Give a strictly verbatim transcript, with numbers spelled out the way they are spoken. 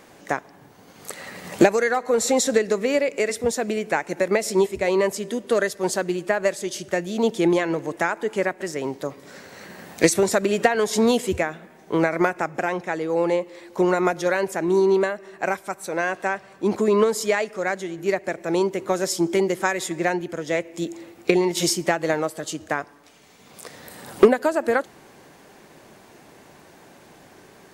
Lavorerò con senso del dovere e responsabilità, che per me significa innanzitutto responsabilità verso i cittadini che mi hanno votato e che rappresento. Responsabilità non significa un'armata brancaleone con una maggioranza minima, raffazzonata, in cui non si ha il coraggio di dire apertamente cosa si intende fare sui grandi progetti e le necessità della nostra città. Una cosa però